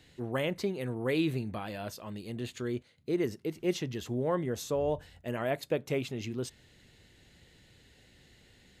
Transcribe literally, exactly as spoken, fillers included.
ranting and raving by us on the industry. It is it, it should just warm your soul, and our expectation as you listen